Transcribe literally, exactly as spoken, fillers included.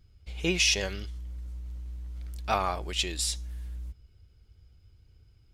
Haitian, uh, which is